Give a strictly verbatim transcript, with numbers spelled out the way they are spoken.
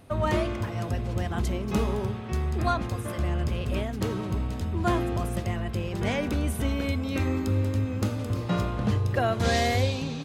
One possibility in you, one possibility may be seen you. Come rain.